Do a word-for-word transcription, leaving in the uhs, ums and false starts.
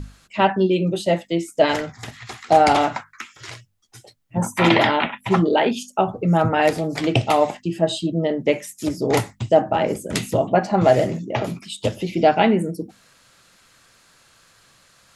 Kartenlegen beschäftigst, dann äh, hast du ja vielleicht auch immer mal so einen Blick auf die verschiedenen Decks, die so dabei sind. So, was haben wir denn hier? Die stöpfe ich wieder rein, die sind so